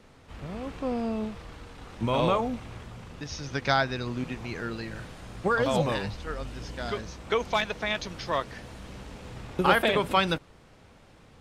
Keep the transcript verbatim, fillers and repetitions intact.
Bobo. Momo? Oh, this is the guy that eluded me earlier. Where is Mo? Master of disguise. Go, go find the phantom truck. I have phantom. to go find the